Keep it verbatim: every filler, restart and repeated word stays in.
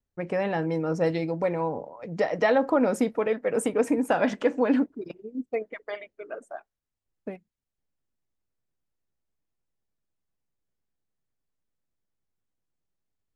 Me quedo en las mismas, o sea, yo digo, bueno, ya, ya lo conocí por él, pero sigo sin saber qué fue lo que hizo, en qué película sale. Sí.